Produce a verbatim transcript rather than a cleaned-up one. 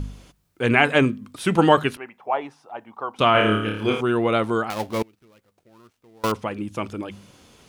and that and supermarkets maybe twice. I do curbside or get delivery or whatever. I'll go into like a corner store if I need something like